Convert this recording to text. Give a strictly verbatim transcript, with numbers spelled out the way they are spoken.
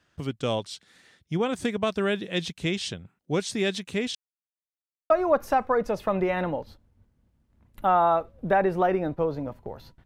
of adults, you want to think about their ed education. What's the education? I'll tell you what separates us from the animals. Uh, that is lighting and posing, of course.